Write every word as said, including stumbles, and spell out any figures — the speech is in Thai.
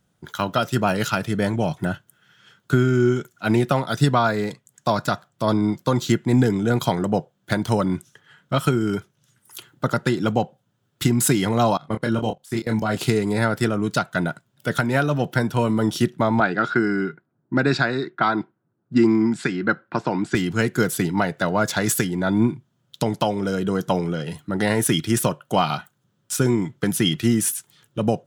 เขาก็อธิบายคล้ายที่แบงค์บอกนะคืออันนี้ต้องอธิบายต่อจากตอนต้นคลิปนิดหนึ่งเรื่องของระบบแพนโทนก็คือปกติระบบพิมพ์สีของเราอ่ะมันเป็นระบบ ซี เอ็ม วาย เค ไงฮะที่เรารู้จักกันอ่ะแต่ครั้งนี้ระบบแพนโทนมันคิดมาใหม่ก็คือไม่ได้ใช้การยิงสีแบบผสมสีเพื่อให้เกิดสีใหม่แต่ว่าใช้สีนั้นตรงๆเลยโดยตรงเลยมันก็ให้สีที่สดกว่าซึ่งเป็นสีที่ระบบ